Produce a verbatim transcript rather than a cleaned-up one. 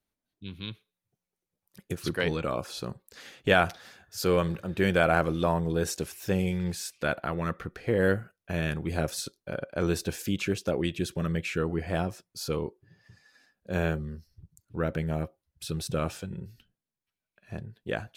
Mm-hmm. If That's we great. pull it off. So yeah, so I'm I'm doing that. I have a long list of things that I want to prepare, and we have a, a list of features that we just want to make sure we have. So um, wrapping up some stuff and and yeah,